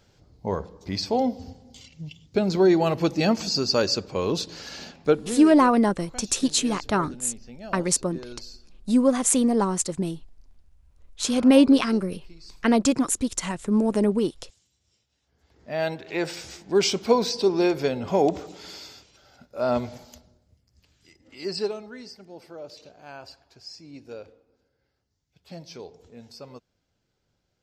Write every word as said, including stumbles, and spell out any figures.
Or peaceful? Depends where you want to put the emphasis, I suppose. But if you allow another to teach you that dance, I responded, you will have seen the last of me. She had made me angry, and I did not speak to her for more than a week. And if we're supposed to live in hope, um, is it unreasonable for us to ask to see the potential in some of